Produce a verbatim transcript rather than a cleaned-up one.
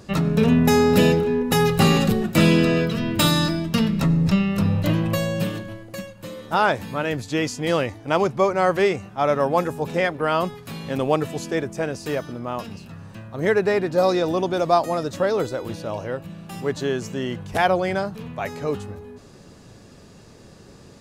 Hi, my name is Jason Neely, and I'm with Boat and R V out at our wonderful campground in the wonderful state of Tennessee up in the mountains. I'm here today to tell you a little bit about one of the trailers that we sell here, which is the Catalina by Coachmen.